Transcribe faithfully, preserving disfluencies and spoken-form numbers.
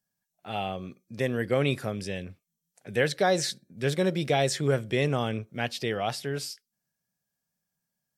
Um, then Rigoni comes in. There's guys, there's going to be guys who have been on match day rosters